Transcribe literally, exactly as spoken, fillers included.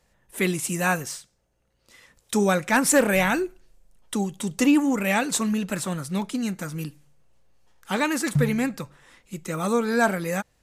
Felicidades. Tu alcance real, tu, tu tribu real son mil personas, no quinientas mil. Hagan ese experimento y te va a doler la realidad.